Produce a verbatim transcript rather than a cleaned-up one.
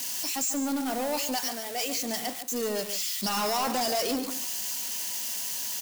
حاسه ان انا هروح لا انا هلاقي خناقات مع بعض، هلاقي